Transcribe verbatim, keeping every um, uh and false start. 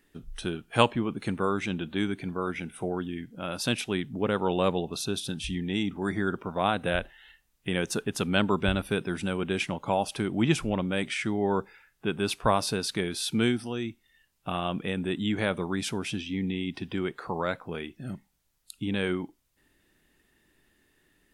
to help you with the conversion, to do the conversion for you. Uh, essentially, whatever level of assistance you need, we're here to provide that. You know, it's a, it's a member benefit. There's no additional cost to it. We just want to make sure that this process goes smoothly, um, and that you have the resources you need to do it correctly. Yeah. You know,